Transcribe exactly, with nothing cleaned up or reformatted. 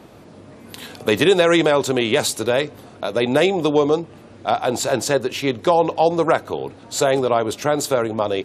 They did in their email to me yesterday. Uh, they named the woman uh, and, and said that she had gone on the record saying that I was transferring money